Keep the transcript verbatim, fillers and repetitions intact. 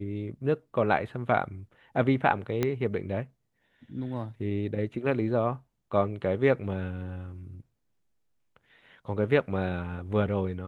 thì nước còn lại xâm phạm à vi phạm cái hiệp định đấy, Đúng rồi. thì đấy chính là lý do. Còn cái việc mà còn cái việc mà vừa rồi nó